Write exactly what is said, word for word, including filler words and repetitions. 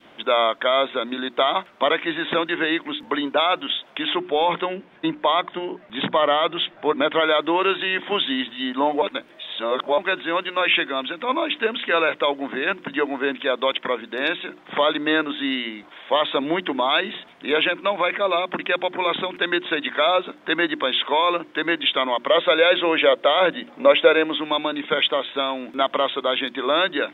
da Casa Militar para aquisição de veículos blindados que suportam impacto disparados por metralhadoras e fuzis de longo alcance. Qual quer dizer onde nós chegamos? Então nós temos que alertar o governo, pedir ao governo que adote providência, fale menos e faça muito mais, e a gente não vai calar, porque a população tem medo de sair de casa, tem medo de ir para a escola, tem medo de estar numa praça. Aliás, hoje à tarde nós teremos uma manifestação na Praça da Gentilândia,